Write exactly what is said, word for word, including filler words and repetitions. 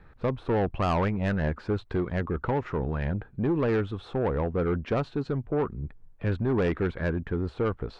subsoil plowing and access to agricultural land, new layers of soil that are just as important as new acres added to the surface.